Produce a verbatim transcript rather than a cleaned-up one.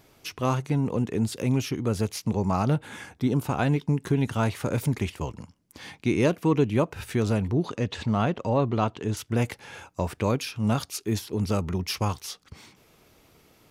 sprachigen und ins Englische übersetzten Romane, die im Vereinigten Königreich veröffentlicht wurden. Geehrt wurde Diop für sein Buch At Night All Blood is Black, auf Deutsch Nachts ist unser Blut schwarz.